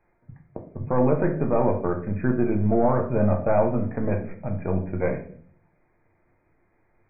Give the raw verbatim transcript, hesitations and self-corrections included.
Prolific Developer contributed more than a thousand commits until today.